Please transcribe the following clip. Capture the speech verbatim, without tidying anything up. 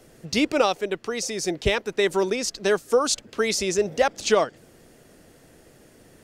Deep enough into preseason camp that they've released their first preseason depth chart.